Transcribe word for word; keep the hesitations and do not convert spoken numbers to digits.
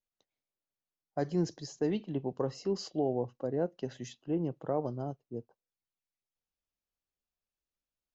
Один из представителей попросил слова в порядке осуществления права на ответ.